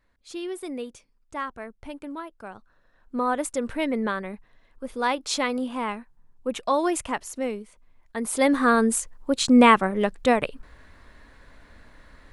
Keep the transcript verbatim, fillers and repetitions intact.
She was a neat, dapper, pink and white girl, modest and prim in manner, with light shiny hair, which always kept smooth, and slim hands, which never looked dirty.